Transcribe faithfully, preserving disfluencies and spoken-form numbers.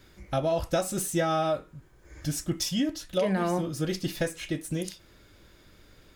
Aber auch das ist ja diskutiert, glaube genau. ich. So, so richtig fest steht's nicht.